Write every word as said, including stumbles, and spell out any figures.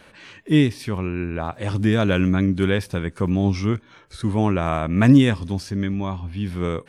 Et sur la R D A, l'Allemagne de l'Est, avec comme enjeu souvent la manière dont ces mémoires vivent